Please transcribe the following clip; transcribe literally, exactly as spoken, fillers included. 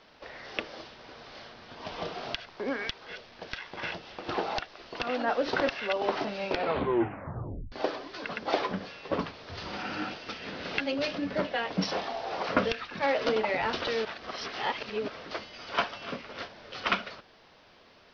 Oh, and that was Chris Lowell singing. I don't know. I think we can put back this part later after that.